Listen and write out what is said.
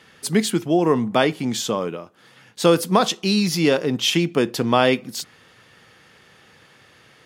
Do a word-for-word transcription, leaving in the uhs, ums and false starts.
It's mixed with water and baking soda. So it's much easier and cheaper to make. It's